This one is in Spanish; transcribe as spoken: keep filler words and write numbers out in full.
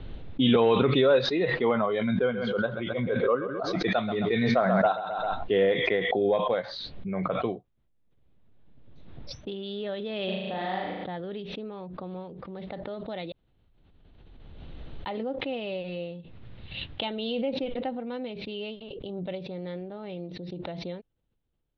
Y lo otro que iba a decir es que, bueno, obviamente Venezuela es rica en petróleo, así que también tiene esa ventaja que, que Cuba, pues, nunca tuvo. Sí, oye, está, está durísimo cómo, cómo está todo por allá. Algo que, que a mí de cierta forma me sigue impresionando en su situación